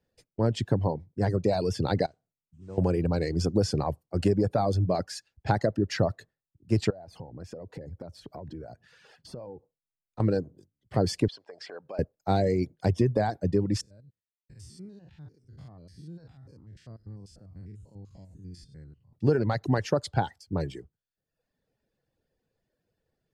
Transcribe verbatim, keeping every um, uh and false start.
why don't you come home? Yeah, I go, Dad, listen, I got no money to my name. He's like, listen, I'll I'll give you a thousand bucks, pack up your truck, get your ass home. I said, okay, that's I'll do that. So I'm going to probably skip some things here, but I I did that. I did what he said. Literally, my my truck's packed, mind you.